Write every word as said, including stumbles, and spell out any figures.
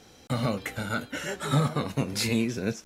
Oh, God. Oh, Jesus.